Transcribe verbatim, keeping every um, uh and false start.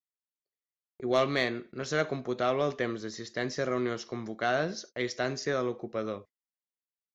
Igualment, no serà computable el temps d'assistència a reunions convocades a instància de l'ocupador.